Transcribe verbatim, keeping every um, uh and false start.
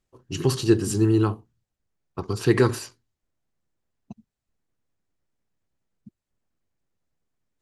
Je pense qu'il y a des ennemis là. Après, fais gaffe.